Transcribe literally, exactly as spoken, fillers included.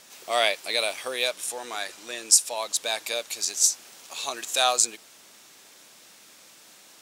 Alright, I gotta hurry up before my lens fogs back up because it's one hundred thousand